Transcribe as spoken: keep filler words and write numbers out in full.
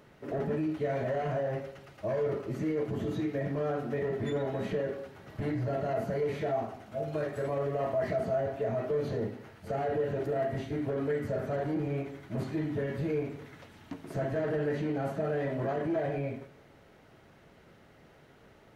opening किया गया है और इसे खुसूसी मेहमान मेरे पीरो मुर्शिद पीरजादा सैयद शाह मोहम्मद जमालुल्लाह पाशा साहब के हाथों से साहिब क़िबला डिस्ट्रिक्ट गवर्नमेंट सरकारी ही मुस्लिम जज ही सज्जाद नशीन आस्थाना मुरादिया ही